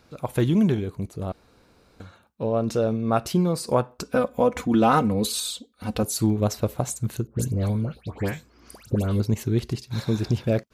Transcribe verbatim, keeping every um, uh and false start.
auch verjüngende Wirkung zu haben. Und äh, Martinus Ort, äh, Ortulanus hat dazu was verfasst im vierzehnten Jahrhundert. Okay. Der Name ist nicht so wichtig, den muss man sich nicht merken.